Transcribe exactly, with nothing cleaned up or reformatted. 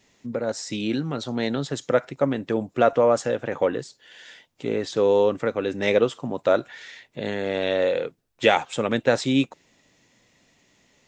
Brasil, más o menos, es prácticamente un plato a base de frijoles, que son frijoles negros como tal. Eh, ya, solamente así